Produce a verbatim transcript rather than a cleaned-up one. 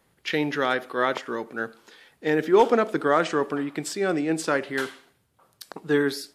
chain drive garage door opener. And if you open up the garage door opener, you can see on the inside here, there's